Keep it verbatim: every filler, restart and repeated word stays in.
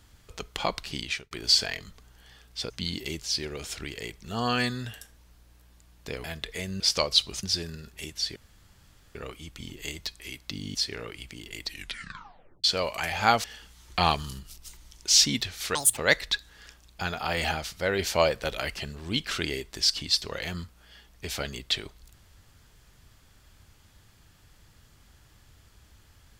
but the pub key should be the same. So B eight zero three eight nine, there, and N starts with Zin eight zero E B eight eight D zero E B eight eight D. So I have um, seed phrase correct, and I have verified that I can recreate this key store M if I need to.